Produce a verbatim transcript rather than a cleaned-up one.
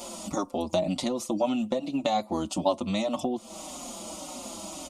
purple that entails the woman bending backwards while the man holds